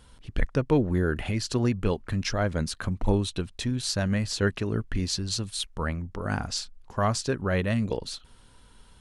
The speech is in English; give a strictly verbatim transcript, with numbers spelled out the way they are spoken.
He picked up a weird, hastily built contrivance composed of two semicircular pieces of spring brass, crossed at right angles.